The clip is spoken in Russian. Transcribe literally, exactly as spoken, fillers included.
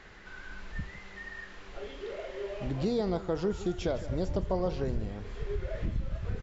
где я нахожусь сейчас местоположение